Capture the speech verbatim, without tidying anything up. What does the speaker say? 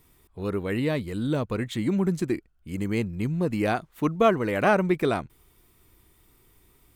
ஒரு வழியா எல்லா பரீட்சையும் முடிஞ்சது. இனிமே நிம்மதியா ஃபுட்பால் விளையாட ஆரம்பிக்கலாம்.